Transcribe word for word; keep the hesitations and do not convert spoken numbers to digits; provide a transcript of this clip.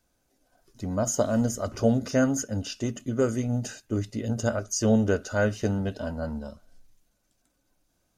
Die Masse eines Atomkerns entsteht überwiegend durch die Interaktion der Teilchen miteinander.